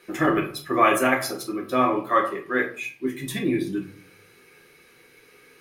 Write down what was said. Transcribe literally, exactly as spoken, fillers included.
The terminus provides access to the Macdonald-Cartier Bridge, which continues into